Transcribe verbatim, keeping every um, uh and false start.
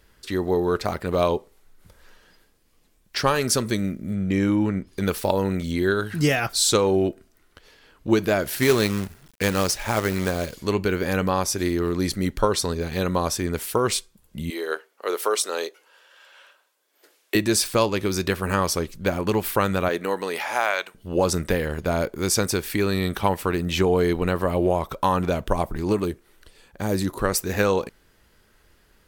year where we're talking about trying something new in the following year. Yeah. So with that feeling and us having that little bit of animosity, or at least me personally, that animosity in the first year or the first night, it just felt like it was a different house. Like that little friend that I normally had wasn't there. That the sense of feeling and comfort and joy whenever I walk onto that property, literally as you crest the hill,